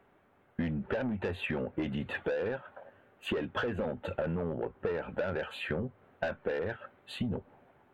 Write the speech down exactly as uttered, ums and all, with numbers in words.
Une permutation est dite paire si elle présente un nombre pair d'inversion, impair sinon.